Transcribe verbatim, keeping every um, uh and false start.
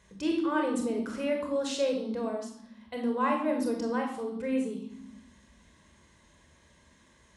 Deep awnings made a clear, cool shade indoors, and the wide rooms were delightfully breezy.